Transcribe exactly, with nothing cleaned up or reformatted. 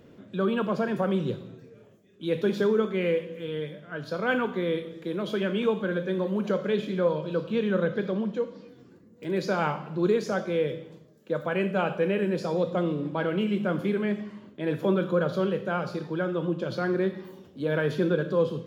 lo vino a pasar en familia. Y estoy seguro que eh, al Serrano, que, que no soy amigo, pero le tengo mucho aprecio y lo, y lo quiero y lo respeto mucho, en esa dureza que, que aparenta tener, en esa voz tan varonil y tan firme, en el fondo del corazón le está circulando mucha sangre, y agradeciéndole a todos ustedes.